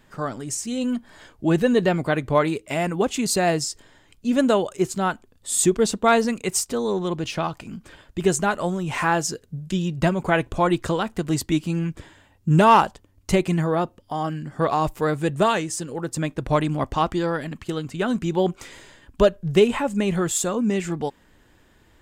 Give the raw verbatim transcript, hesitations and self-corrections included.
currently seeing within the Democratic Party. And what she says, even though it's not super surprising, it's still a little bit shocking, because not only has the Democratic Party, collectively speaking, not taken her up on her offer of advice in order to make the party more popular and appealing to young people, but they have made her so miserable